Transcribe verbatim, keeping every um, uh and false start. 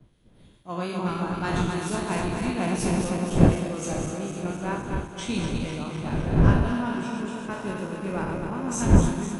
آقای محمد مجیدرضا حریفی رئیس اتاق مشاوره بازرگانی ایران و چین اعلام کردند. الان هم ایشون خط ارتباطی برقرار هستند.